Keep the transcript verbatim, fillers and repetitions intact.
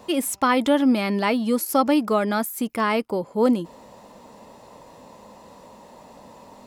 स्पाइडरम्यानलाई यो सबै गर्न सिकाएको हो नि।